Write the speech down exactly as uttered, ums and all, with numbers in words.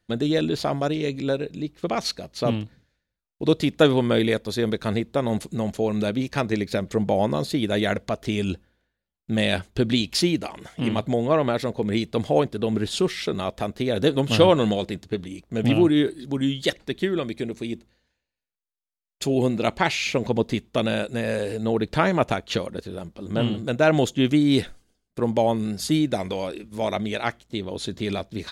Men det gäller samma regler likförbaskat. Så att, mm. Och då tittar vi på möjlighet att se om vi kan hitta någon, någon form där vi kan till exempel från banans sida hjälpa till med publiksidan. Mm. I och med att många av de här som kommer hit, de har inte de resurserna att hantera. De, de kör mm. normalt inte publik. Men vi mm. vore, ju, vore ju jättekul om vi kunde få hit tvåhundra pers som kom och titta när, när Nordic Time Attack körde till exempel. Men, mm. men där måste ju vi från bansidan då vara mer aktiva och se till att vi